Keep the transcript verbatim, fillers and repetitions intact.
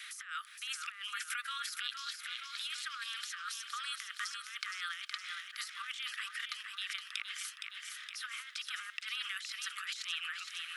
So, these men with frugal speech mused among themselves only that this other dialect, whose origin I couldn't even guess. So I had to give up any notions of questioning my